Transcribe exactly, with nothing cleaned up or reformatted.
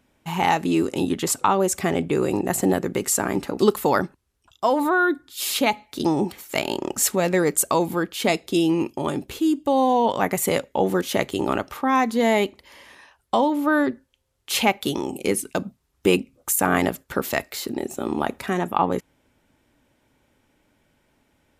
have you, and you're just always kind of doing. That's another big sign to look for. Over-checking things, whether it's over-checking on people, like I said, over-checking on a project. Over-checking is a big sign of perfectionism, like kind of always